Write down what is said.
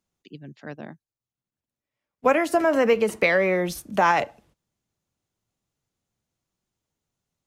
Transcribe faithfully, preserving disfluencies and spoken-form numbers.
even further. What are some of the biggest barriers that